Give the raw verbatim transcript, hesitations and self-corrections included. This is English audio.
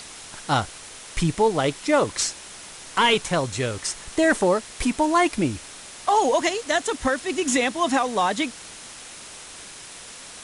Uh, people like jokes. I tell jokes. Therefore, people like me. Oh, okay, that's a perfect example of how logic